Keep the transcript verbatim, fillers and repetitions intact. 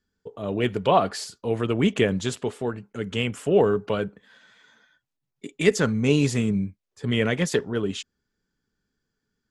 uh, with the Bucks over the weekend, just before uh, Game Four. But it's amazing to me, and I guess it really